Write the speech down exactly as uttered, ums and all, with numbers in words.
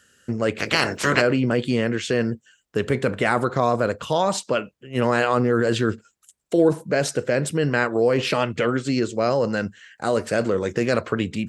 like, again, Drew Doughty, Mikey Anderson. They picked up Gavrikov at a cost, but, you know, on your as your fourth best defenseman, Matt Roy, Sean Durzi as well, and then Alex Edler. Like, they got a pretty deep